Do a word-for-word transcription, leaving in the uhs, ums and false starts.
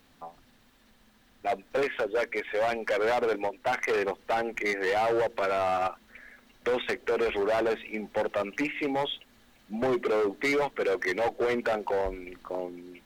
la empresa ya que se va a encargar del montaje de los tanques de agua para dos sectores rurales importantísimos, muy productivos, pero que no cuentan con, con